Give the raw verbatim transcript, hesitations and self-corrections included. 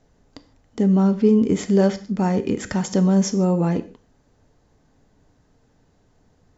Dermaveen IS loved By its customers worldwide